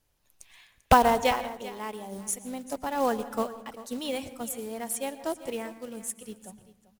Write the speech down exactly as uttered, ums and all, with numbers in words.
Para hallar el área de un segmento parabólico, Arquímedes considera cierto triángulo inscrito.